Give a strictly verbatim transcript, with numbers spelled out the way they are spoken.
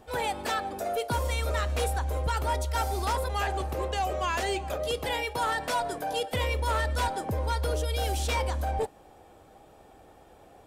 No retrato, ficou feio na pista. Pagode cabuloso, mas no fundo é um marica. Que treme e borra todo, que treme e borra todo. Quando o Juninho chega, o